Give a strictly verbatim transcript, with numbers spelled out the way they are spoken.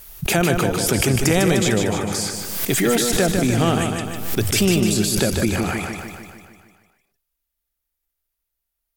Chemicals that can damage your lungs. If you're a step behind, the team's a step behind.